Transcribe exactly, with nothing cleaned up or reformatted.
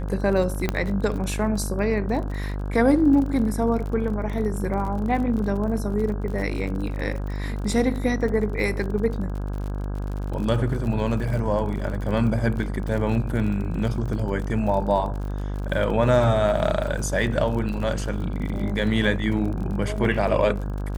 خلاص يبقى نبدأ مشروعنا الصغير ده. كمان ممكن نصور كل مراحل الزراعة ونعمل مدونة صغيرة كده، يعني آه، نشارك فيها تجارب آه، تجربتنا. والله فكرة المدونة دي حلوة أوي، أنا كمان بحب الكتابة، ممكن نخلط الهوايتين مع بعض. آه، وأنا سعيد أوي المناقشة الجميلة دي، وبشكرك على وقتك.